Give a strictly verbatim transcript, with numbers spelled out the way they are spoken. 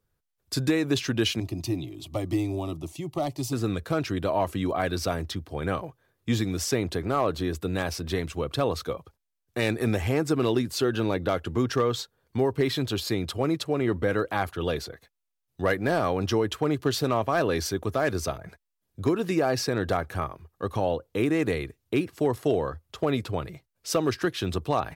Today, this tradition continues by being one of the few practices in the country to offer you iDesign two point oh, using the same technology as the NASA James Webb Telescope. And in the hands of an elite surgeon like Doctor Boutros, more patients are seeing twenty twenty or better after LASIK. Right now, enjoy twenty percent off eye LASIK with iDesign. Go to the eye center dot com or call eight eight eight, eight four four, two zero two zero. Some restrictions apply.